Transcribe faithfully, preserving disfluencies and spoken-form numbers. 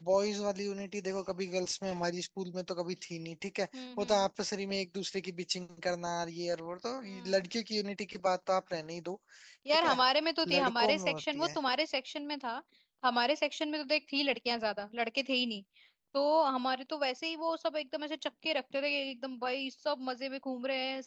Boys वाली unity देखो कभी गर्ल्स में, हमारी स्कूल में तो कभी थी नहीं, ठीक है। हम्म वो तो हम्म आपसरी में एक दूसरे की बिचिंग करना और ये और वो, तो हम्म। लड़कियों की यूनिटी की बात तो आप रहने ही दो। यार ठीक है। हमारे में तो थी, लड़कों हमारे में सेक्शन, होती वो है। तुम्हारे सेक्शन में था। हमारे सेक्शन में तो देख थी लड़कियां ज्यादा, लड़के थे ही नहीं। तो हमारे तो वैसे ही वो सब एकदम ऐसे चक्के रखते थे कि एकदम भाई सब मजे में घूम रहे हैं,